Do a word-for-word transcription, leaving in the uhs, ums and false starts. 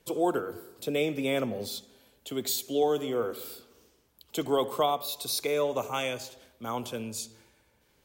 order to name the animals, to explore the earth, to grow crops, to scale the highest mountains.